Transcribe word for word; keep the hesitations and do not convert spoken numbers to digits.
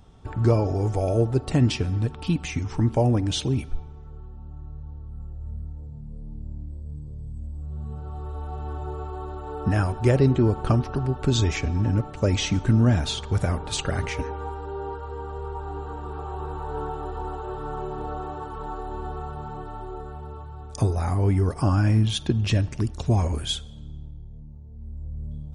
go of all the tension that keeps you from falling asleep. Now get into a comfortable position in a place you can rest without distraction. Allow your eyes to gently close.